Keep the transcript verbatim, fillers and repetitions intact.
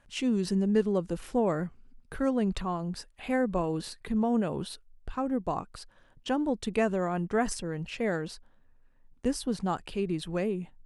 shoes in the middle of the floor, curling tongs, hair bows, kimonos, powder box, jumbled together on dresser and chairs. This was not Katie's way.